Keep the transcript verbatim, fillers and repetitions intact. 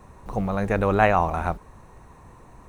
ผมกำลังจะโดนไล่ออกแล้วครับ